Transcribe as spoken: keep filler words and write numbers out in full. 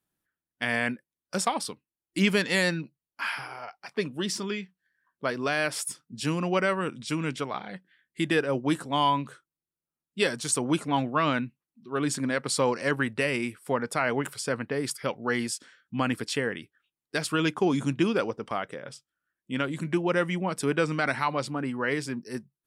And it's awesome. Even in, uh, I think recently, like last June or whatever, June or July, he did a week long, yeah, just a week long run, releasing an episode every day for an entire week for seven days to help raise money for charity. That's really cool. You can do that with the podcast. You know, you can do whatever you want to. It doesn't matter how much money you raise. It, it